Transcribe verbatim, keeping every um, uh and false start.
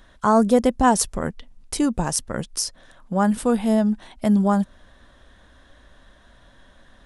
I'll get a passport, two passports, one for him and one